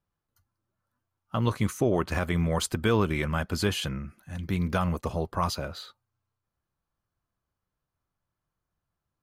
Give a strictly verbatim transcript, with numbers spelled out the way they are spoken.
I'm looking forward to having more stability in my position and being done with the whole process.